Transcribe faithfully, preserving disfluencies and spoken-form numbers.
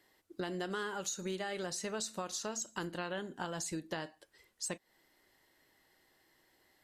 L'endemà el sobirà i les seves forces entraren a la ciutat.